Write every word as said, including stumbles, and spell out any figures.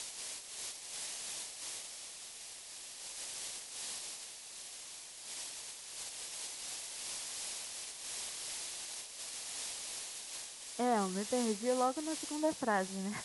É, eu me perdi logo na segunda frase, né?